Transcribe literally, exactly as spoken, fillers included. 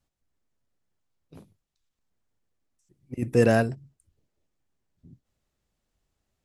Literal.